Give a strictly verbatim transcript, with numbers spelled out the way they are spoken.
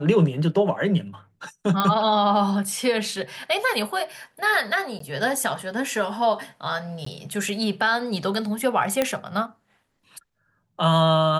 六年就多玩一年嘛。哦，确实，哎，那你会，那那你觉得小学的时候，啊，你就是一般你都跟同学玩些什么呢？啊、